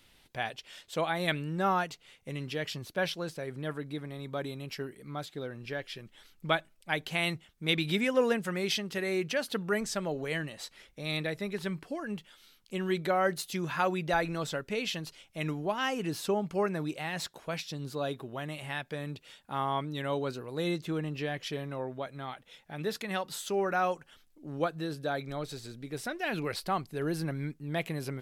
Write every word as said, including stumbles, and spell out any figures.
patch. So I am not an injection specialist. I've never given anybody an intramuscular injection, but I can maybe give you a little information today just to bring some awareness. And I think it's important in regards to how we diagnose our patients and why it is so important that we ask questions like when it happened, um, you know, was it related to an injection or whatnot? And this can help sort out what this diagnosis is, because sometimes we're stumped. There isn't a mechanism